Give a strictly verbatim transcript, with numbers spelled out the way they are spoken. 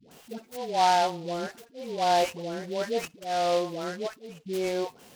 took a while, learned what they like, learned where they go, learned what they do.